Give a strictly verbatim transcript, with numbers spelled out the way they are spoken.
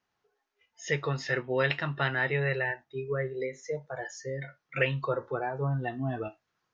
Se conservó el campanario de la antigua iglesia para ser reincorporado en la nueva.